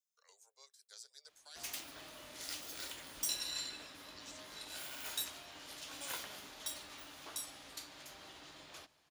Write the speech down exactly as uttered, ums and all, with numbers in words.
We're overbooked. It doesn't mean the price is